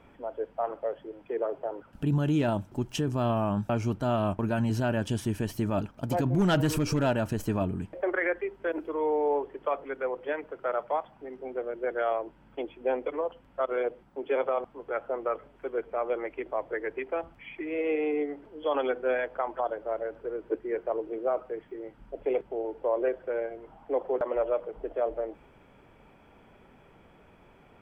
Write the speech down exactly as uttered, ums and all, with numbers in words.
în acest an ca și în ceilalți ani. Primăria cu ce va ajuta organizarea acestui festival? Adică buna desfășurare a festivalului. Suntem pregătiți pentru situațiile de urgență care apar din punct de vedere a incidentelor, care în general nu prea sunt, dar trebuie să avem echipa pregătită, și zonele de campare care trebuie să fie salubrizate și acele cu toalete, locuri amenajate special pentru